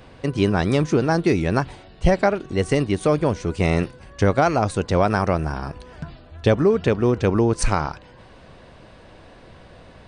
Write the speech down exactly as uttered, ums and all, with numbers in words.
Dina Nyamshu Nandu Yuna, Takar Lesendi Soyong Shuken, Joga Lasu Tewana Rona, w w w 擦